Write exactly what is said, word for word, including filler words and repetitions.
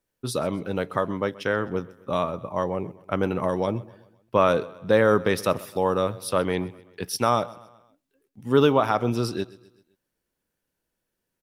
I'm in a carbon bike chair with uh, the R one. I'm in an R one, but they are based out of Florida. So, I mean, it's not really what happens is it